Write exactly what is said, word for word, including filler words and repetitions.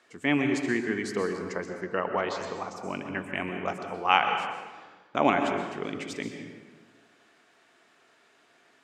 her family history through these stories and tries to figure out why she's the last one in her family left alive. That one actually was really interesting.